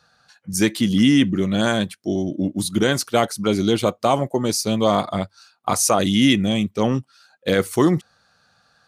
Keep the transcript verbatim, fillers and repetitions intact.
desequilíbrio, né? Tipo, o, os grandes craques brasileiros já estavam começando a, a, a sair, né? Então, é, foi um